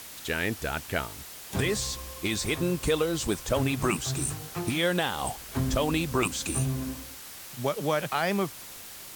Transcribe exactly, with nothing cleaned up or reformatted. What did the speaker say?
giant dot com. This is Hidden Killers with Tony Bruschi. Here now, Tony Bruschi. What what I'm